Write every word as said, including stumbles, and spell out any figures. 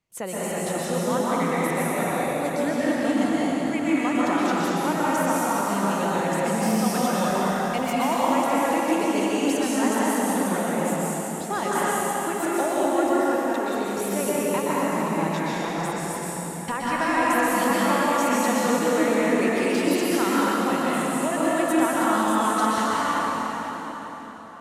Setting essential to one hundred schedule, like European women, premium luggage options, buttery soft coffee others, and so much more. And it's all priced at fifty to eighty percent less than similar brands. Plus, Quint's all awards are factories that use safe, ethical manufacturing practices. Pack your bags and head out to essential to where your vacations come with Quint. Go to quince dot com slash